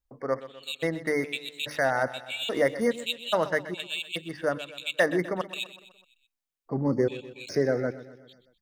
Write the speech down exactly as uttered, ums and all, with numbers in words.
probablemente haya... Y aquí estamos, aquí, aquí Sudamérica. Luis, ¿cómo, cómo te voy a hacer hablar?